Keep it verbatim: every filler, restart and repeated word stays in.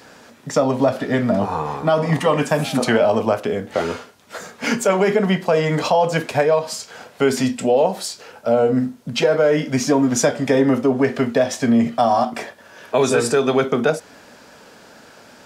Because I'll have left it in now. Oh. Now that you've drawn attention to it, I'll have left it in. Fair enough. So we're going to be playing Hordes of Chaos versus Dwarfs. Um, Jebbe, this is only the second game of the Whip of Destiny arc. Oh, is so, there still the Whip of Destiny?